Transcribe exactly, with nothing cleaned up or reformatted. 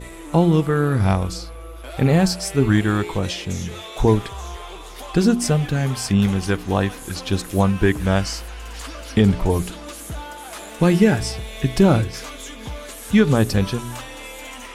all over her house and asks the reader a question, quote, "Does it sometimes seem as if life is just one big mess?" End quote. Why yes, it does. You have my attention.